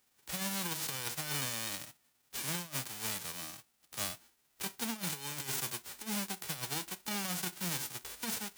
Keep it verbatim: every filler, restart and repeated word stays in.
팬으로서의 삶의 중요한 부분이잖아. 그러니까 조금만 좋은 게 있어도 크게 행복해하고 조금만 슬픈 게 있어도 크게 슬,